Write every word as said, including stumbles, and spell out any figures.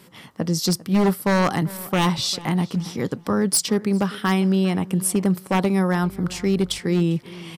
that is just beautiful and fresh, and I can hear the birds chirping behind me, and I can see them fluttering around from tree to tree.